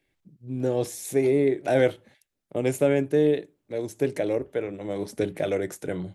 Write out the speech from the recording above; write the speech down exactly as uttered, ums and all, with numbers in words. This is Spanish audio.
No sé, a ver, honestamente me gusta el calor, pero no me gusta el calor extremo.